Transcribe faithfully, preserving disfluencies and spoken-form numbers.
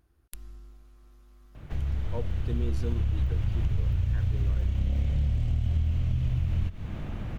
Optimism is the key to a happy life.